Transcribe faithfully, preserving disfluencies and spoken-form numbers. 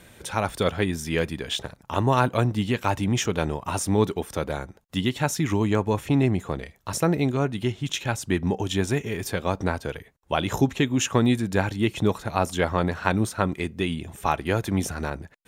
طرفدارهای زیادی داشتن، اما الان دیگه قدیمی شدن و از مد افتادن. دیگه کسی رویا بافی نمیکنه. اصلا انگار دیگه هیچ کس به معجزه اعتقاد نداره. ولی خوب که گوش کنید، در یک نقطه از جهان هنوز هم عده‌ای فریاد میزنن